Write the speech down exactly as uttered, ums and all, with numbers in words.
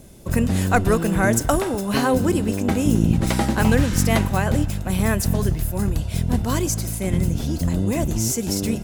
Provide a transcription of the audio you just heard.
Our broken hearts, oh, how witty we can be. I'm learning to stand quietly, my hands folded before me. My body's too thin, and in the heat I wear these city streets.